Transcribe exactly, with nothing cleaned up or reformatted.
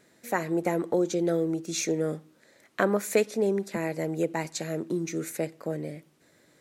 فهمیدم اوج ناامیدیشونو، اما فکر نمی کردم یه بچه هم اینجور فکر کنه.